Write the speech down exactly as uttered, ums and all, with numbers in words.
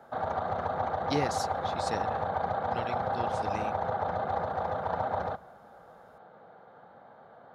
Yes, she said, nodding thoughtfully.